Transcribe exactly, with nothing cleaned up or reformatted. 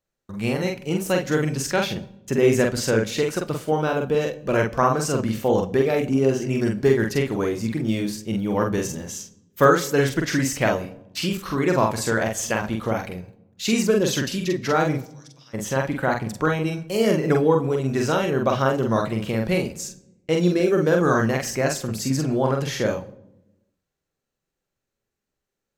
Organic, insight-driven discussion. Today's episode shakes up the format a bit, but I promise it'll be full of big ideas and even bigger takeaways you can use in your business. First, there's Patrice Kelly, Chief Creative Officer at Snappy Kraken. She's been the strategic driving force behind Snappy Kraken's branding and an award-winning designer behind their marketing campaigns. And you may remember our next guest from season one of the show.